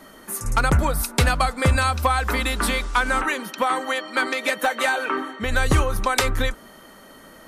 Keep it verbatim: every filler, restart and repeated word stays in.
And a puss in a bag, me nah fall for the chick. And a rims pan whip, me me get a gal. Me nah use money clip.